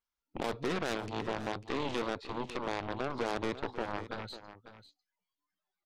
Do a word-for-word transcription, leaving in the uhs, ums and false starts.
ماده رنگی و ماده ژلاتینی که معمولا ضربه تخم مرغ است.